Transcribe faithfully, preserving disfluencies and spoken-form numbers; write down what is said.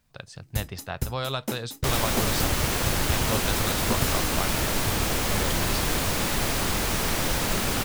tai sieltä netistä, että voi olla, että jos tulevaisuudessa tuotteet olisi tuottautua.